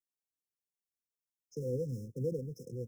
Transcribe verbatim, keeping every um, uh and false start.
Trời ơi, hả? Tớ biết đến nó chạy luôn.